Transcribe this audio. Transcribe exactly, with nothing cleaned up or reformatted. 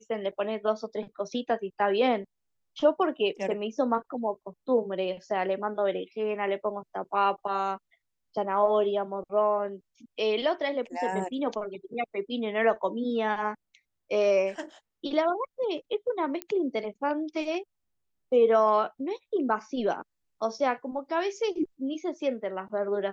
dicen, le pones dos o tres cositas y está bien. Yo porque claro. se me hizo más como costumbre, o sea, le mando berenjena, le pongo esta papa, zanahoria, morrón. Eh, la otra vez le puse claro. pepino porque tenía pepino y no lo comía. Eh, y la verdad que es una mezcla interesante, pero no es invasiva. O sea, como que a veces ni se sienten las verduras